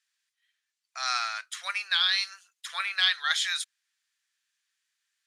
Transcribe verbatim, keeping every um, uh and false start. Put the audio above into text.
Uh, twenty-nine, twenty-nine rushes.